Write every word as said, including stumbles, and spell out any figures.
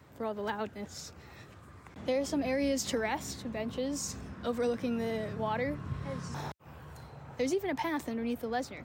for all the loudness. There are some areas to rest, benches overlooking the water. There's even a path underneath the Lesnar.